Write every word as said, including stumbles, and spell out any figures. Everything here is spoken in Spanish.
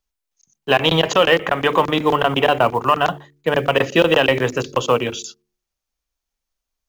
la Niña Chole cambió conmigo una mirada burlona que me pareció de alegres desposorios.